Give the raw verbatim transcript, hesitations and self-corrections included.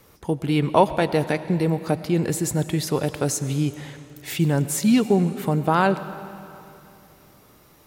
Problem. Auch bei direkten Demokratien ist es natürlich so etwas wie Finanzierung von Wahl